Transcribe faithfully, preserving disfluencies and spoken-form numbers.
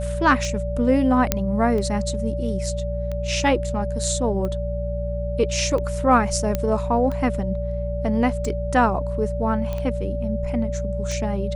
flash of blue lightning rose out of the east, shaped like a sword. It shook thrice over the whole heaven and left it dark with one heavy, impenetrable shade.